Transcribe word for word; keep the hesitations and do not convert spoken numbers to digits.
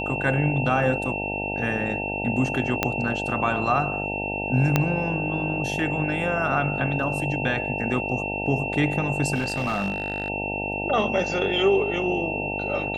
que eu quero me mudar, eu estou é, em busca de oportunidade de trabalho lá, n- não, não, não chegam nem a, a, a me dar um feedback, entendeu? Por, por que que eu não fui selecionado? Não, mas eu, eu, o